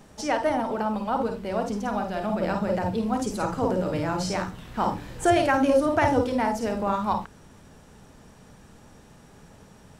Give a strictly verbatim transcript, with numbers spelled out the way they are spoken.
是啊，等下有人问我问题，我真正完全拢袂晓回答，因为我一绝扣的都袂晓写，吼。所以工程师拜托紧来找我吼。